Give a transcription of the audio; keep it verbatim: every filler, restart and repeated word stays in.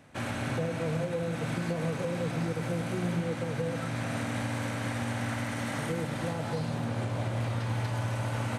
Kijk al heel even, misschien nog als enige hier de contour neer kan zetten. Deze plaatsen.